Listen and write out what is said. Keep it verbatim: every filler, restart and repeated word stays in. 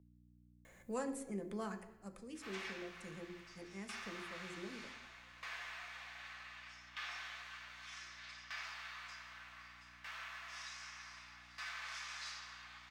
Once in a block, a policeman came up to him and asked him for his number.